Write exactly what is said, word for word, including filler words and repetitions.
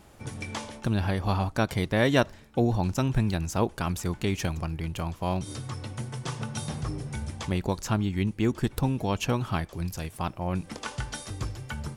今日係學校假期第一日，澳航增聘人手，減少機場混亂狀況。美國參議院表決通過槍械管制法案。